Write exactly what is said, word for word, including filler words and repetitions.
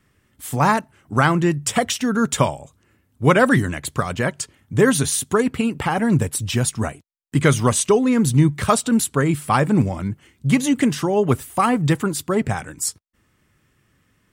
Flat, rounded, textured, or tall. Whatever your next project, there's a spray paint pattern that's just right. Because Rust-Oleum's new Custom Spray five in one gives you control with five different spray patterns.